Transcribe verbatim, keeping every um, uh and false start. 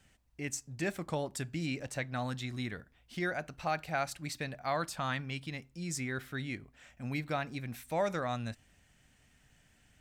It's difficult to be a technology leader. Here at the podcast, we spend our time making it easier for you, and we've gone even farther on this.